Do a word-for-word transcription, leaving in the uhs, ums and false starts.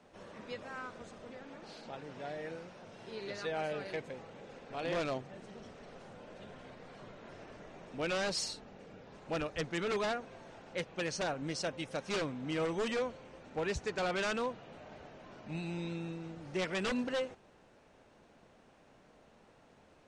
Empieza José Julián, ¿no? Vale, ya él, y que sea el jefe. ¿Vale? Bueno. Buenas. Bueno, en primer lugar, expresar mi satisfacción, mi orgullo por este Talaverano mmm, de renombre